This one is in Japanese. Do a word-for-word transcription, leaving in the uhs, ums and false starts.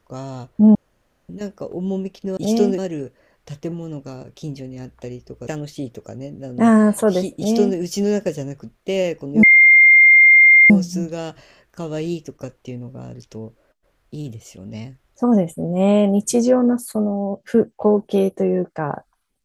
か、うん。なんか趣の人ね。のある建物が近所にあったりとか、楽しいとかね、あの、ああ、そうでひ、すね。人の家の中じゃなくって、このうん。うん。様子が可愛いとかっていうのがあるといいですよね。そうですね。日常のそのふ光景というか、